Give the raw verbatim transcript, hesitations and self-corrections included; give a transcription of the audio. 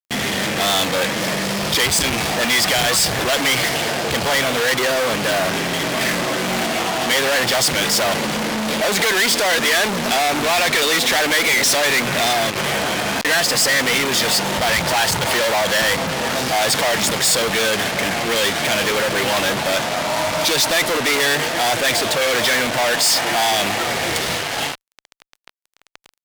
Um, but Jason and these guys let me complain on the radio and uh, made the right adjustment. So that was a good restart at the end. Uh, I'm glad I could at least try to make it exciting. Um, congrats to Sammy. He was just riding class in the field all day. Uh, his car just looks so good. Can really kind of do whatever he wanted. But just thankful to be here. Uh, thanks to Toyota Genuine Parts. Um,